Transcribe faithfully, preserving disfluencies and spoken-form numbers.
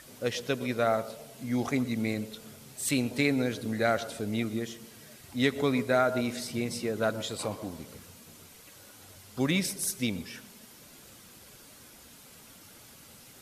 a estabilidade e o rendimento de centenas de milhares de famílias e a qualidade e eficiência da administração pública. Por isso decidimos